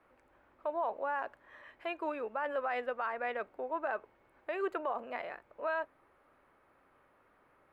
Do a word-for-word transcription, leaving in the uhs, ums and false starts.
เขาบอกว่าให้กูอยู่บ้านสบายๆไปแต่กูก็แบบเฮ้ยกูจะบอกไงอะว่า